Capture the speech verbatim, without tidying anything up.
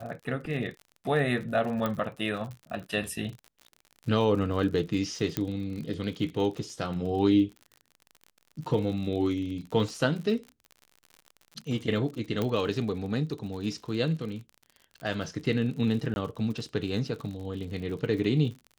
creo que puede dar un buen partido al Chelsea. No, no, no, el Betis es un, es un equipo que está muy, como muy constante y tiene, ju- y tiene jugadores en buen momento como Isco y Anthony. Además que tienen un entrenador con mucha experiencia como el ingeniero Pellegrini.